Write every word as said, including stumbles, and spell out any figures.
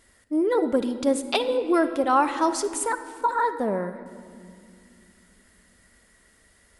Nobody does any work at our house except Father.